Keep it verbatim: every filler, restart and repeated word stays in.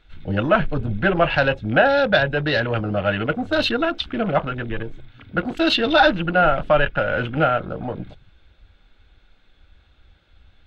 ويلاه ودبر مرحله ما بعد بيع الوهم المغاربه. ما تنساش يلاه التشكيله من العقده ديال كريس، ما تنساش يلاه جبنا فريق، جبنا